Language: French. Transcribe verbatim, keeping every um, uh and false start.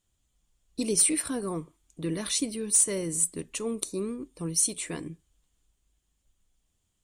Il est suffragant de l'archidiocèse de Chongqing dans le Sichuan.